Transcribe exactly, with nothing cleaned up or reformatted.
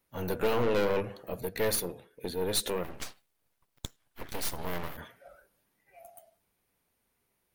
On the ground level of the castle is a restaurant, the Savannah.